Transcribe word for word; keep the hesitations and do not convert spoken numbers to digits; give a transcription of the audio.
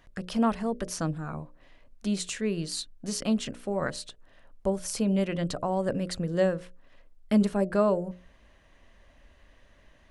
I cannot help it somehow. These trees, this ancient forest, both seem knitted into all that makes me live. And if I go...